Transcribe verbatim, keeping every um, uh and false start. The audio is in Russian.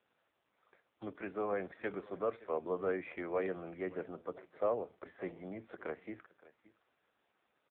Мы призываем все государства, обладающие военным ядерным потенциалом, присоединиться к российской